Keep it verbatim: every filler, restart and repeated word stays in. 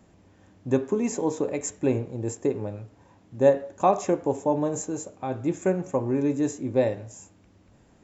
the police also explained in the statement that cultural performances are different from religious events